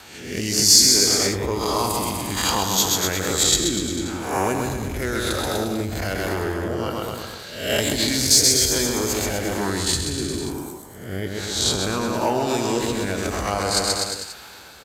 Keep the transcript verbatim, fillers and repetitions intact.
And you can see that hypoalpha becomes rank two when compared to only category one. And you can do the same thing with category two. Right? So now I'm only looking at the product